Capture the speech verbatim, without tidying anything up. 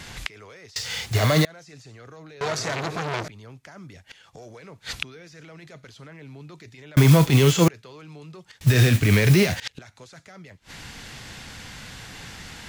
que lo es. Ya mañana si el señor Robledo hace algo, pues mi opinión cambia. O bueno, tú debes ser la única persona en el mundo que tiene la misma opinión sobre todo el mundo desde el primer día. Las cosas cambian.